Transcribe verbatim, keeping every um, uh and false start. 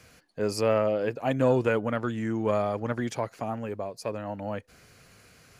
As uh, I know that whenever you uh, whenever you talk fondly about Southern Illinois,